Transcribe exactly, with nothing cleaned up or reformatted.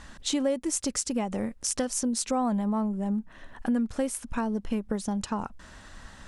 She laid the sticks together, stuffed some straw in among them, and then placed the pile of papers on top.